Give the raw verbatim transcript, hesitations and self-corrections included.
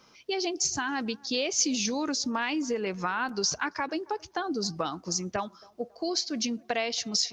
E a gente sabe que esses juros mais elevados acabam impactando os bancos. Então, o custo de empréstimos